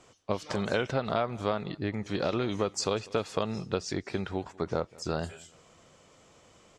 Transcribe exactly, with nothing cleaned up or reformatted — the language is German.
Auf dem Elternabend waren irgendwie alle überzeugt davon, dass ihr Kind hochbegabt sei.